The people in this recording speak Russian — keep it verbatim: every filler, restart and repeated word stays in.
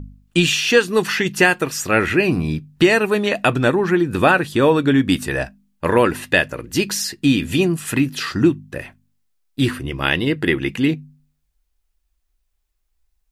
Исчезнувший театр сражений первыми обнаружили два археолога-любителя – Рольф Петер Дикс и Винфрид Шлютте. Их внимание привлекли